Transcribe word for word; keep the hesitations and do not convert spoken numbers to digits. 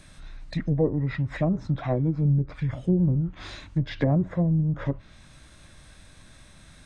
Die oberirdischen Pflanzenteile sind mit Trichomen mit sternförmigen Köpfen